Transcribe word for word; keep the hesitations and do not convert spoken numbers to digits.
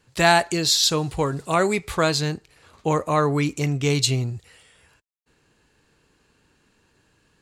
That is so important. Are we present or are we engaging?